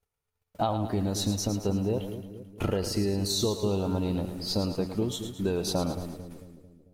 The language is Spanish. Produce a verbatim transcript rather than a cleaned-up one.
Aunque nació en Santander, reside en Soto de la Marina, Santa Cruz de Bezana.